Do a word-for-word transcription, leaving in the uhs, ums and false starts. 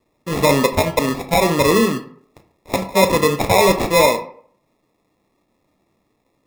Then the company's Herring Marine, headquartered in Charlottesville.